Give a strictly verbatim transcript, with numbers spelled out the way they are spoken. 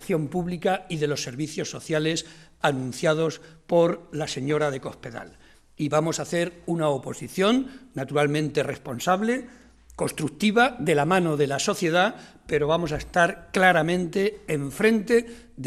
acción pública y de los servicios sociales anunciados por la señora de Cospedal. Y vamos a hacer una oposición naturalmente responsable, constructiva, de la mano de la sociedad, pero vamos a estar claramente enfrente de